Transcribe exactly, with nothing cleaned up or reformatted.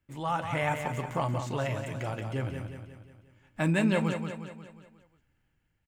Lot half of the promised land that God had given him. And then there was